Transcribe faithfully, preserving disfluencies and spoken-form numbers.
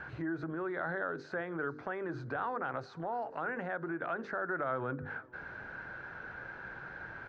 Here's Amelia Earhart saying that her plane is down on a small, uninhabited, uncharted island.